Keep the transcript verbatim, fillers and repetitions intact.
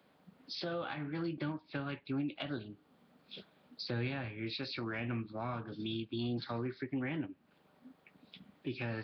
So I really don't feel like doing editing. So yeah, here's just a random vlog of me being totally freaking random. Because